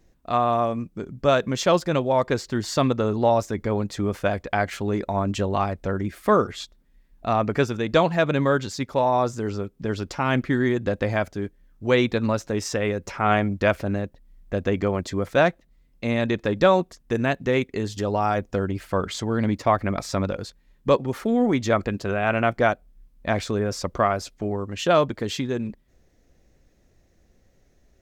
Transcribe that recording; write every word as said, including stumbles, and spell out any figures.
Um, but Michelle's going to walk us through some of the laws that go into effect actually on July thirty-first. Uh, because if they don't have an emergency clause, there's a there's a time period that they have to wait unless they say a time definite that they go into effect. And if they don't, then that date is July thirty-first. So we're going to be talking about some of those. But before we jump into that, and I've got actually a surprise for Michelle because she didn't